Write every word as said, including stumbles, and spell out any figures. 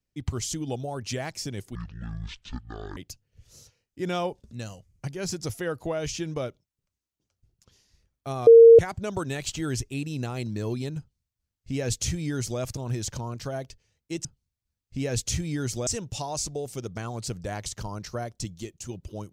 we pursue Lamar Jackson if we lose tonight? You know, no. I guess it's a fair question, but uh, cap number next year is eighty-nine million dollars. He has two years left on his contract. It's he has two years left. It's impossible for the balance of Dak's contract to get to a point